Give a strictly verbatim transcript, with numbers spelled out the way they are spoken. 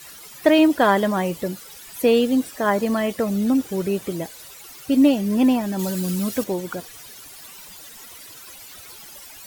ഇത്രയും കാലമായിട്ടും സേവിങ്സ് കാര്യമായിട്ടൊന്നും കൂടിയിട്ടില്ല. പിന്നെ എങ്ങനെയാണ് നമ്മൾ മുന്നോട്ട് പോവുക?